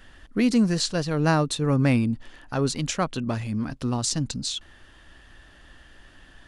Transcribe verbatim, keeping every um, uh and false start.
Reading this letter aloud to Romain, I was interrupted by him at the last sentence.